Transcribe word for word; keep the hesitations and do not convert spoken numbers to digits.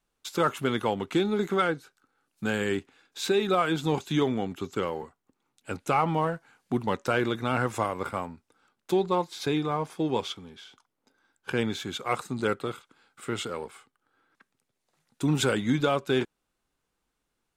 Straks ben ik al mijn kinderen kwijt. Nee, Sela is nog te jong om te trouwen. En Tamar moet maar tijdelijk naar haar vader gaan, totdat Sela volwassen is. Genesis achtendertig, vers elf. Toen zei Juda tegen